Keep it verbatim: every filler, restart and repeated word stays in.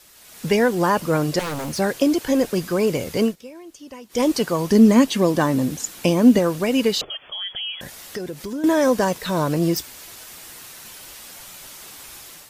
Their lab-grown diamonds are independently graded and guaranteed identical to natural diamonds, and they're ready to ship. Go to Blue Nile dot com and use